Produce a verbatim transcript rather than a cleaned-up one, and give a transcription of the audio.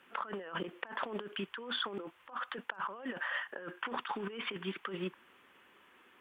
preneurs. Les patrons d'hôpitaux sont nos porte-parole pour trouver ces dispositifs